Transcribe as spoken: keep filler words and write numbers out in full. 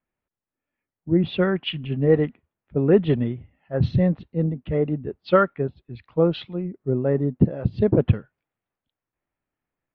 Research in genetic phylogeny has since indicated that Circus is closely related to Accipiter.